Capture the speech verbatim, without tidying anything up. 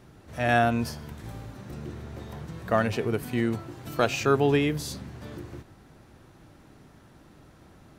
And garnish it with a few fresh chervil leaves.